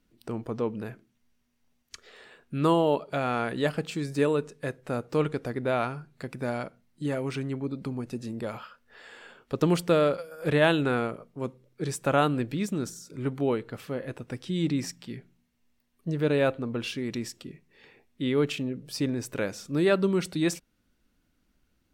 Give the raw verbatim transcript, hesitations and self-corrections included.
и тому подобное. Но э, я хочу сделать это только тогда, когда я уже не буду думать о деньгах. Потому что реально вот ресторанный бизнес, любой кафе, это такие риски, невероятно большие риски и очень сильный стресс. Но я думаю, что если